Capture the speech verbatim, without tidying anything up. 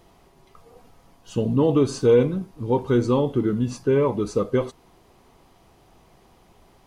Son nom de scène représente le mystère de sa personne.